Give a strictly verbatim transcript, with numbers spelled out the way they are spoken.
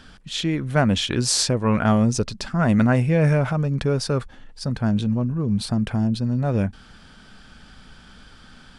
She vanishes several hours at a time, and I hear her humming to herself, sometimes in one room, sometimes in another.